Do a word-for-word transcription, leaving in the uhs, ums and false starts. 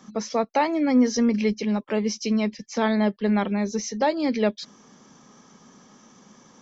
посла Танина незамедлительно провести неофициальное пленарное заседание для обсуждения